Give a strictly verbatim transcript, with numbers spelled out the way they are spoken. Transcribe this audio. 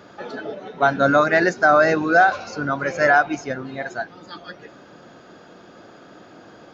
Cuando logre el estado de Buda, su nombre será Visión Universal.